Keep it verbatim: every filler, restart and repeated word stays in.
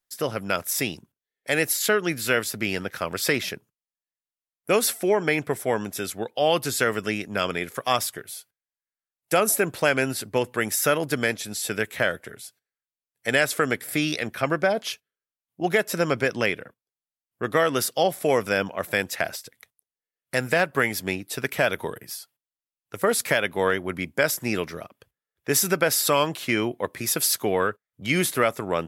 still have not seen, and it certainly deserves to be in the conversation. Those four main performances were all deservedly nominated for Oscars. Dunst and Plemons both bring subtle dimensions to their characters. And as for McPhee and Cumberbatch, we'll get to them a bit later. Regardless, all four of them are fantastic. And that brings me to the categories. The first category would be Best Needle Drop. This is the best song cue or piece of score used throughout the runtime.